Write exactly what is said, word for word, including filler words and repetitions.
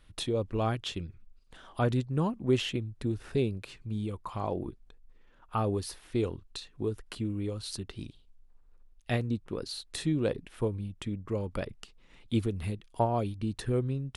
to oblige him. I did not wish him to think me a coward. I was filled with curiosity, and it was too late for me to draw back, even had I determined